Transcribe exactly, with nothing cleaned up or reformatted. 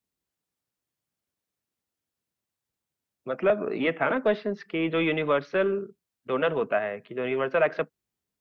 मतलब ये था ना क्वेश्चंस कि जो यूनिवर्सल डोनर होता है, कि जो यूनिवर्सल एक्सेप्ट